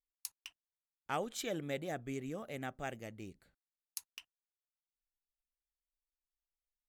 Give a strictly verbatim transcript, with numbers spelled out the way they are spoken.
Auchiel mede abiriyo en apar gadek.